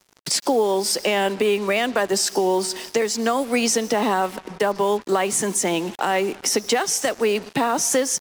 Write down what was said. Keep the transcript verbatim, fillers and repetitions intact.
schools and being ran by the schools, there's no reason to have double licensing. I suggest that we pass this